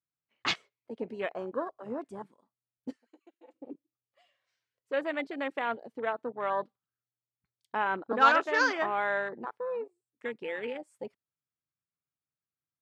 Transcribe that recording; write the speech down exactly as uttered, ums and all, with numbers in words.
They can be your angel or your devil. So as I mentioned, they're found throughout the world. Um, a lot of them are not very gregarious. They